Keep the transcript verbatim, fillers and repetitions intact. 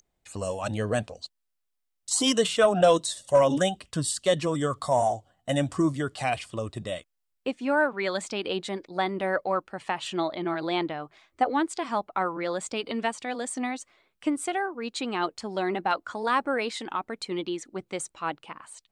flow on your rentals. See the show notes for a link to schedule your call and improve your cash flow today. If you're a real estate agent, lender, or professional in Orlando that wants to help our real estate investor listeners, consider reaching out to learn about collaboration opportunities with this podcast.